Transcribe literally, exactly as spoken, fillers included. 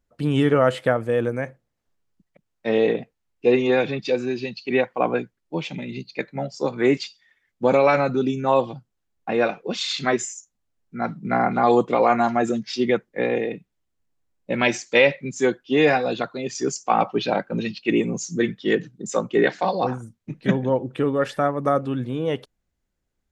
Pinheiro, eu acho que é a velha, né? É, que aí a gente, às vezes a gente queria, falava, poxa, mãe, a gente quer tomar um sorvete, bora lá na do Nova. Aí ela, oxe, mas na, na, na outra lá, na mais antiga, é, é mais perto, não sei o quê, ela já conhecia os papos já, quando a gente queria ir nos brinquedos, a gente só não queria Mas falar. o que eu, go- o que eu gostava da Dulinha é